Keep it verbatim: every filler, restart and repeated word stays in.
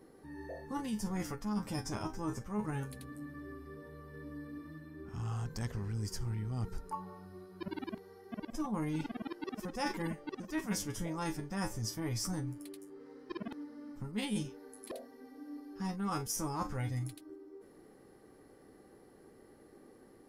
We'll need to wait for Tomcat to upload the program. Ah, uh, Decker really tore you up. Don't worry. For Decker, the difference between life and death is very slim. For me, I know I'm still operating.